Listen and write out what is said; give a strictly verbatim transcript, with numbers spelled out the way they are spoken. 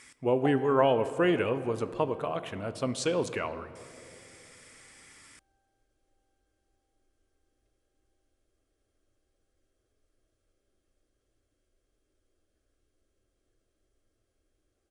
What we were all afraid of was a public auction at some sales gallery.